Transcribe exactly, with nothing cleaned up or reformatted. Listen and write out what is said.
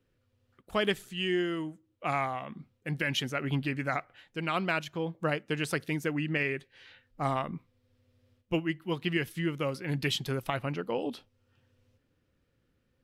quite a few um, inventions that we can give you that they're non-magical, right? They're just like things that we made. Um, but we will give you a few of those in addition to the five hundred gold.